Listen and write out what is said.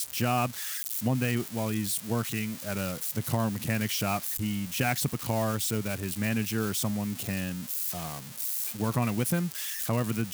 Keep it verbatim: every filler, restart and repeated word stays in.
job. One day while he's working at a the car mechanic shop, he jacks up a car so that his manager or someone can um, work on it with him. However, the